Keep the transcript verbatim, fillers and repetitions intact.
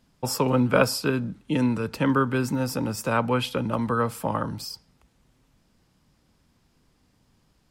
Also invested in the timber business and established a number of farms.